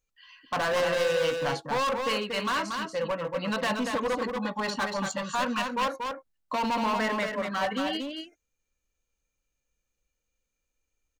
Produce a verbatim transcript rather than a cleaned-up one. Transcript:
para ver eh, transporte y demás, pero bueno, poniéndote a ti seguro que tú me puedes aconsejar mejor cómo moverme por Madrid.